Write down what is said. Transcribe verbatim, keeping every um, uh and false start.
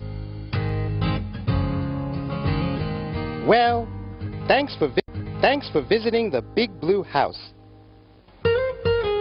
Well, thanks for, vi thanks for visiting the Big Blue House.